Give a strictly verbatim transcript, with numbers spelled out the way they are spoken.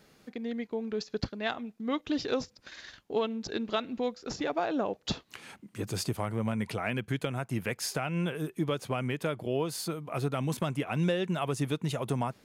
Genehmigung durchs Veterinäramt möglich ist und in Brandenburg ist sie aber erlaubt. Jetzt ist die Frage, wenn man eine kleine Python hat, die wächst dann über zwei Meter groß, also da muss man die anmelden, aber sie wird nicht automatisch